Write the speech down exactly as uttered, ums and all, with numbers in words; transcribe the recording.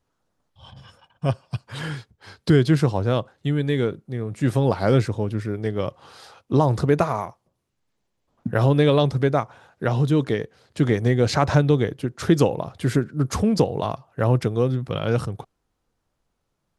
对，就是好像因为那个那种飓风来的时候，就是那个浪特别大，然后那个浪特别大，然后就给就给那个沙滩都给就吹走了，就是冲走了，然后整个就本来就很